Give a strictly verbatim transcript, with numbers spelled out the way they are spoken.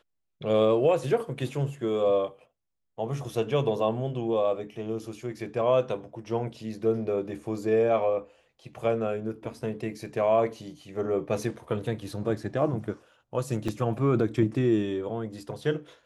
Euh, ouais, c'est dur comme question parce que euh, en fait, je trouve ça dur dans un monde où, euh, avec les réseaux sociaux, et cetera, t'as beaucoup de gens qui se donnent de- des faux airs, euh, qui prennent euh, une autre personnalité, et cetera, qui, qui veulent passer pour quelqu'un qu'ils sont pas, et cetera. Donc, euh, ouais, c'est une question un peu d'actualité et vraiment existentielle.